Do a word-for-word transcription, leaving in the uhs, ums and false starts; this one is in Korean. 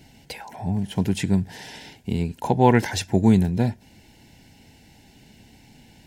같아요. 어, 저도 지금 이 커버를 다시 보고 있는데